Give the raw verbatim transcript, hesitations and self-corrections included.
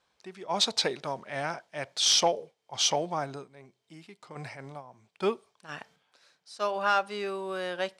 Det vi også har talt om er, at sorg og sorgvejledning ikke kun handler om død. Nej. Sorg har vi jo øh, rigtig